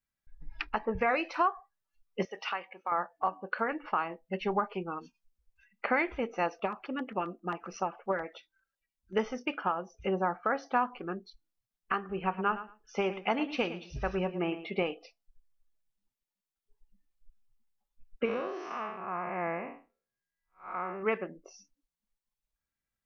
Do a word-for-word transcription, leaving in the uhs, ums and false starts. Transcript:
At the very top is the title bar of the current file that you're working on. Currently it says Document one Microsoft Word. This is because it is our first document and we have not saved any changes that we have made to date. Below are ribbons.